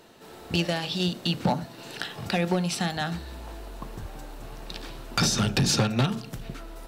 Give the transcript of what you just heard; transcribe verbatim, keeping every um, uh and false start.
bidhaa hii ipo. Karibuni sana. Asante sana.